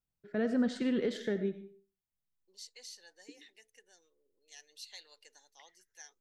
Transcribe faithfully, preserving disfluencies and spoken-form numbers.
فلازم اشيل القشرة دي. مش قشرة، ده هي حاجات كده يعني مش حلوة كده، هتقعدي